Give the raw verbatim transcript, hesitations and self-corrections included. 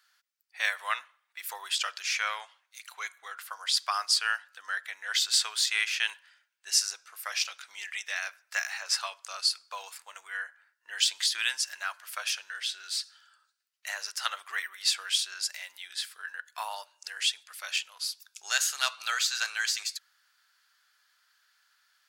Hey everyone, before we start the show, a quick word from our sponsor, the American Nurse Association. This is a professional community that have, that has helped us both when we were nursing students and now professional nurses. It has a ton of great resources and use for ner- all nursing professionals. Listen up, nurses and nursing students.